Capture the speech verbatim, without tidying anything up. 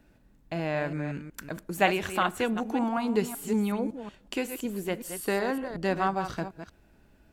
Euh, vous allez ressentir beaucoup moins de signaux que si vous êtes seul devant votre